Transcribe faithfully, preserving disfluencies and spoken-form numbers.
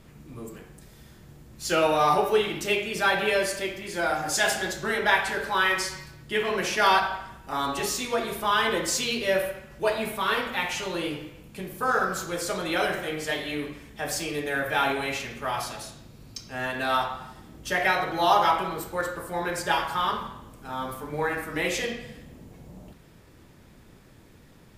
movement. So uh, hopefully you can take these ideas, take these uh, assessments, bring them back to your clients, give them a shot, um, just see what you find and see if what you find actually confirms with some of the other things that you have seen in their evaluation process. And uh, check out the blog, optimum sports performance dot com, um, for more information.